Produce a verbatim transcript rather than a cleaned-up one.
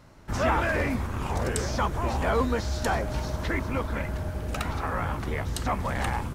Something, no mistakes. Keep looking. He's around here somewhere.